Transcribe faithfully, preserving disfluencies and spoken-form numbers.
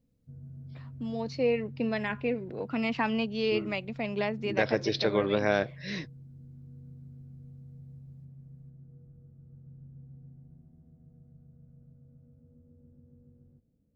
মোছের কিংবা নাকের ওখানে সামনে গিয়ে হুম। ম্যাগনিফাইং গ্লাস দিয়ে দেখার দেখার চেষ্টা চেষ্টা করবে, করবে। হ্যাঁ।